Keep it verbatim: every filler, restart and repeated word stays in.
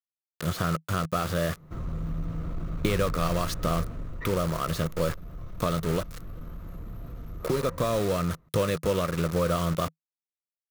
jos hän, hän pääsee Edogaa vastaan tulemaan, niin sieltä voi paljon tulla. Kuinka kauan Tony Pollardille voidaan antaa